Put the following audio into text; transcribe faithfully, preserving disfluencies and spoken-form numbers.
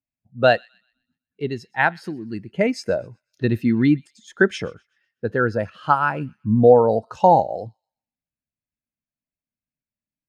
But it is absolutely the case, though, that if you read Scripture, that there is a high moral call